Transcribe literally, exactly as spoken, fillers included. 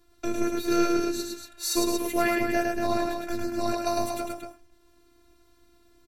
Sort of flame at night and the night after.